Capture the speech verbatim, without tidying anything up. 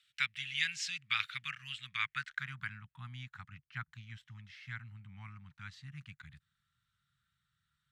تبدیلیاً سۭتۍ باخبر روزنہٕ باپتھ کٔرِو بین الاقوامی خبرٕ چیک یُس تُہنٛدِ شیئرن ہُنٛد مۄل مُتٲثر ہیٚکہِ کٔرِتھ